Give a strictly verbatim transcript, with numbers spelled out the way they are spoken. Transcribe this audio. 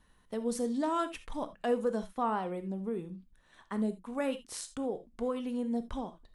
There was a large pot over the fire in the room, and a great stork boiling in the pot,